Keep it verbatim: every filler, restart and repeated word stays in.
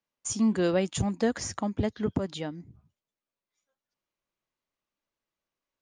Sing White John Dukes complète le podium.